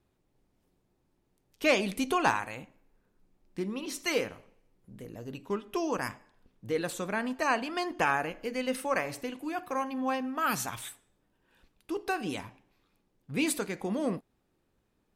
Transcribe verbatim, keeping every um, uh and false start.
che è il titolare del Ministero dell'Agricoltura, della Sovranità Alimentare e delle Foreste, il cui acronimo è MASAF. Tuttavia, visto che comunque